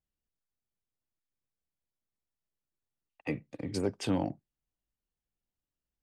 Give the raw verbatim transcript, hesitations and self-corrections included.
E- Exactement.